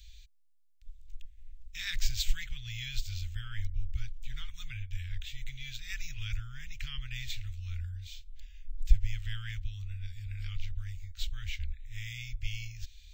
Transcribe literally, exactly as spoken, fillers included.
X is frequently used as a variable, but you're not limited to X. You can use any letter or any combination of letters to be a variable in an, in an algebraic expression. A, B,